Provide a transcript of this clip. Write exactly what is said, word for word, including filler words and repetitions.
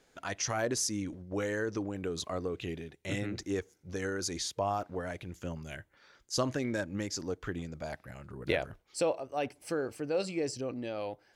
I try to see where the windows are located and mm-hmm. if there is a spot where I can film there. Something that makes it look pretty in the background or whatever. Yeah. So like for, for those of you guys who don't know,